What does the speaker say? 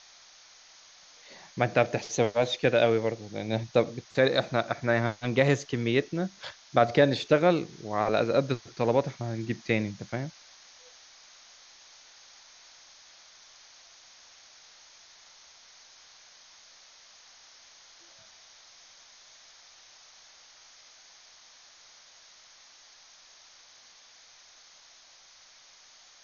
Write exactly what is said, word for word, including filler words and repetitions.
ما انت ما بتحسبهاش كده قوي برضه، لان انت بالتالي احنا احنا هنجهز كميتنا، بعد كده نشتغل، وعلى قد الطلبات احنا هنجيب تاني، انت فاهم.